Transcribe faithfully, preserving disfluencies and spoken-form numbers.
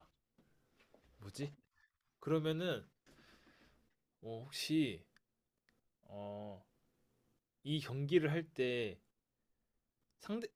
뭐지? 그러면은 어, 혹시 어, 이 경기를 할 때 상대